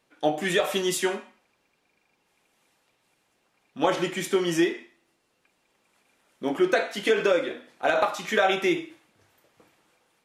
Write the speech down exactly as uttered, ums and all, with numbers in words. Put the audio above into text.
en plusieurs finitions. Moi, je l'ai customisé. Donc le Tactical Dog a la particularité